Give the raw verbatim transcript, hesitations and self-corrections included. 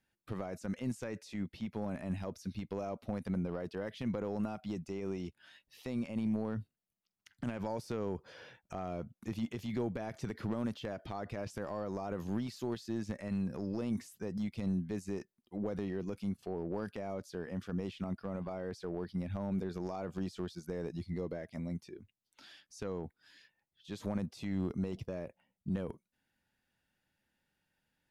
provide some insight to people and, and help some people out, point them in the right direction, but it will not be a daily thing anymore. And I've also, uh, if you if you go back to the Corona Chat podcast, there are a lot of resources and links that you can visit, whether you're looking for workouts or information on coronavirus or working at home. There's a lot of resources there that you can go back and link to. So just wanted to make that note.